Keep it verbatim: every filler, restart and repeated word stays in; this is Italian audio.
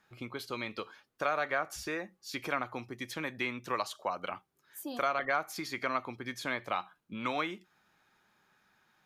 in questo momento tra ragazze si crea una competizione dentro la squadra. Sì. Tra ragazzi si crea una competizione tra noi